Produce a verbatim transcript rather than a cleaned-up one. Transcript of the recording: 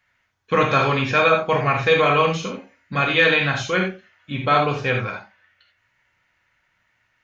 Protagonizada por Marcelo Alonso, María Elena Sweet y Pablo Cerda.